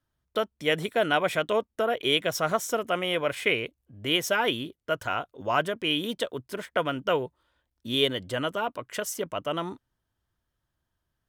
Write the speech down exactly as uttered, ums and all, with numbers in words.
सप्तत्यधिकनवशतोत्तरएकसहस्रतमे वर्षे देसाई तथा वाजपेयी च उत्सृष्टवन्तौ, येन जनतापक्षस्य पतनम्